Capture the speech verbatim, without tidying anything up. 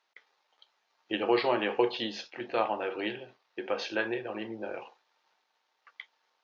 Il rejoint les Rockies plus tard en avril et passe l'année dans les mineurs.